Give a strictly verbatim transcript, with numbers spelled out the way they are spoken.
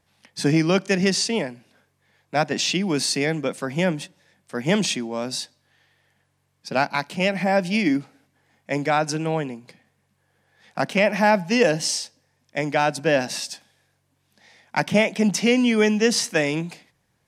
So he looked at his sin. Not that she was sin, but for him, for him she was. He said, I, I can't have you and God's anointing. I can't have this and God's best. I can't continue in this thing